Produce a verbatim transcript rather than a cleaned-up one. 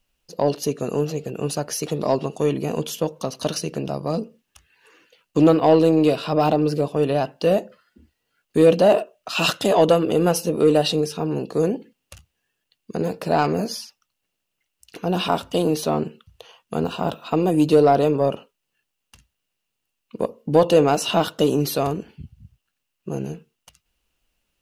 olti sekund, o'n sekund, o'n sakkiz sekund oldin qo'yilgan, o'ttiz to'qqiz, qirq sekund avval. Bundan oldingi xabarimizga qo'yilyapti. Bu yerda haqiqiy odam emas deb o'ylashingiz ham mumkin. Mana kiramiz. Mana haqiqiy inson. Mana har hamma videolari ham bor. Bot emas, haqiqiy inson. Mana